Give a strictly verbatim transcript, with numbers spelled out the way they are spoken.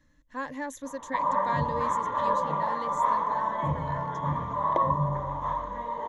Harthouse was attracted by Louise's beauty no less than by her pride.